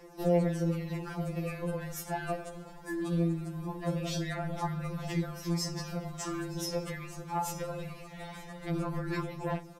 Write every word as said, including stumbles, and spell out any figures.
And overcoming that